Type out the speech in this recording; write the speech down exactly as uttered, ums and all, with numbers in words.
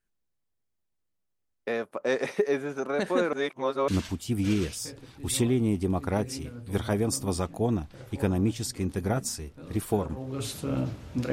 На пути в ЕС усиление демократии, верховенства закона, экономической интеграции, реформ.